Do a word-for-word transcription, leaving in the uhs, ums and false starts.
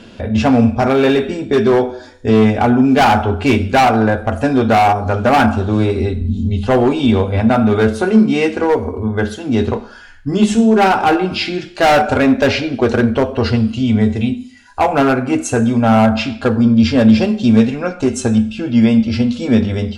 diciamo un parallelepipedo eh, allungato che dal, partendo da, dal davanti, dove eh, mi trovo io, e andando verso l'indietro, verso l'indietro misura all'incirca trentacinque trentotto centimetri, ha una larghezza di una circa quindicina di centimetri, un'altezza di più di venti centimetri, venti